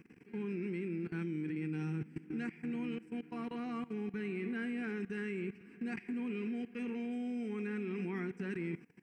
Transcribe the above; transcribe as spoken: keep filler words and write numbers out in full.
من أمرنا، نحن الفقراء بين يديك، نحن المقرون المعترفون